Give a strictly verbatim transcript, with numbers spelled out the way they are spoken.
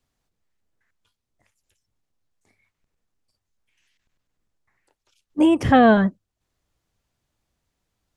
นี่เธอ